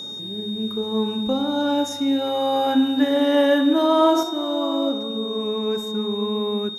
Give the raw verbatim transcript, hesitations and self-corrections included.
En compasión de nosotros, oh